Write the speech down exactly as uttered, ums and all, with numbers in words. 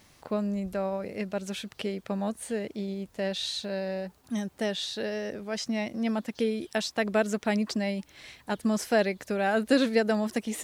skłonni do bardzo szybkiej pomocy i też, też właśnie nie ma takiej aż tak bardzo panicznej atmosfery, która też wiadomo w takich